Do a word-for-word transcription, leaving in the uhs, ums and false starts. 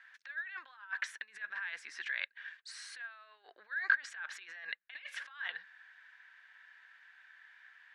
Third in blocks, and he's got the highest usage rate. So we're in Kristaps season, and it's fun.